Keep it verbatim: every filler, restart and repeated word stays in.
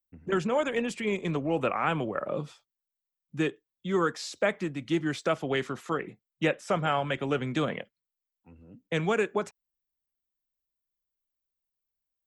Mm-hmm. There's no other industry in the world that I'm aware of that you're expected to give your stuff away for free, yet somehow make a living doing it. Mm-hmm. And what it, what's